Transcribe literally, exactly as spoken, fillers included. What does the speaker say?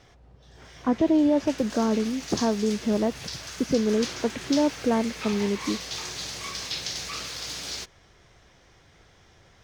Other areas of the gardens have been developed to simulate particular plant communities.